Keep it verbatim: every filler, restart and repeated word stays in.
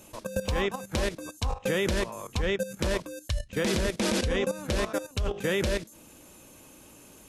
JPEG, JPEG, JPEG, JPEG, JPEG, JPEG.